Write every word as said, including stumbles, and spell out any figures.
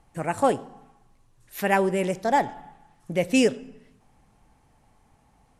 Rajoy, fraude electoral. Decir